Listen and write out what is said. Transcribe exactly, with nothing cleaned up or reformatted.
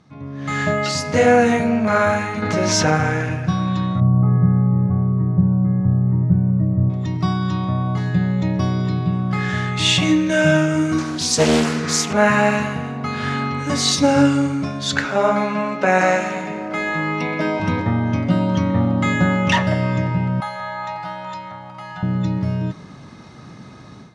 stealing my desire. She knows it's mad, the snow's come back.